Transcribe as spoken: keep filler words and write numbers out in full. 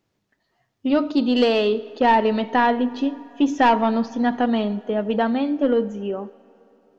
Gli occhi di lei, chiari e metallici, fissavano ostinatamente, avidamente lo zio.